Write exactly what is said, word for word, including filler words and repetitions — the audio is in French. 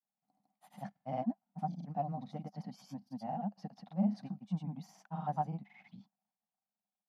Certaines, ainsi que le Parlement de Suède, se trouvait sous les tumulus rasés depuis.